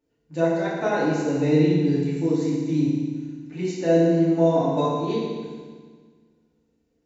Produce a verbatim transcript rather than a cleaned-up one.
Jakarta is a very beautiful city. Please tell me more about it.